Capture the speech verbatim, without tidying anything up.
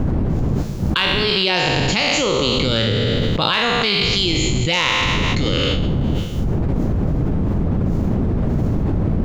I believe he has the potential to be good, but I don't think he is that good.